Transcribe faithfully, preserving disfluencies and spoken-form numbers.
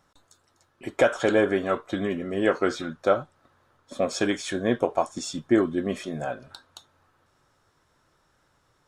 Les quatre élèves ayant obtenu les meilleurs résultats sont sélectionnés pour participer aux demi-finales.